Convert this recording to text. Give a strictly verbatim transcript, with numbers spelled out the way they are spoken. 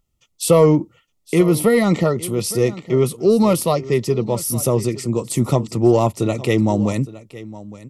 So it was very uncharacteristic. It was, it was almost like they did a Boston Celtics and got too comfortable after that game one win.